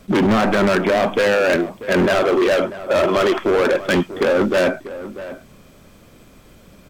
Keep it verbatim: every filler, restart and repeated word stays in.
we've not done our job there, and, and now that we have uh, money for it, I think uh, that